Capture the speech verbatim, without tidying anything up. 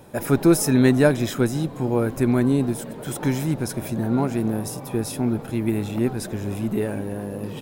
La photo, c'est le média que j'ai choisi pour témoigner de tout ce que je vis, parce que finalement, j'ai une situation de privilégié, parce que je vis des, euh,